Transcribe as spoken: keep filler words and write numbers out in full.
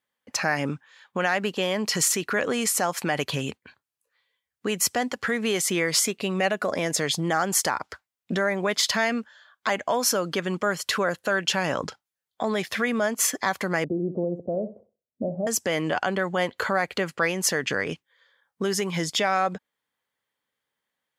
time when I began to secretly self-medicate. We'd spent the previous year seeking medical answers nonstop, during which time I'd also given birth to our third child. Only three months after my baby boy's birth, my husband underwent corrective brain surgery, losing his job,